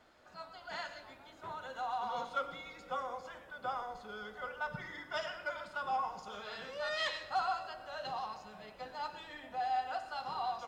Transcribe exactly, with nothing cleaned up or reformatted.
Sortirez qui sont dedans, on se mise dans cette danse, que la plus belle s'avance. On se mise dans cette danse, mais que la plus belle s'avance.